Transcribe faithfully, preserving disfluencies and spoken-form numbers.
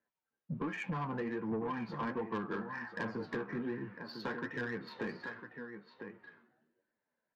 Bush nominated Lawrence Eagleburger as his Deputy Secretary of State.